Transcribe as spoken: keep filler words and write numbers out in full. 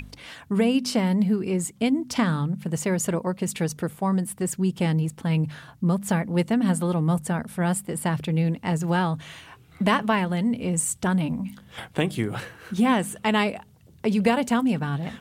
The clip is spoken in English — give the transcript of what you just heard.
Ray Chen, who is in town for the Sarasota Orchestra's performance this weekend. He's playing Mozart with them, has a little Mozart for us this afternoon as well. That violin is stunning. Thank you. Yes, and I, you got to tell me about it.